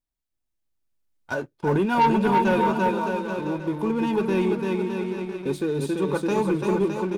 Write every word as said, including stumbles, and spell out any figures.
अ, थोड़ी ना वो मुझे बताएगा, वो बिल्कुल भी नहीं बताएगी बताएगी। ऐसे ऐसे जो करता है वो बिल्कुल भी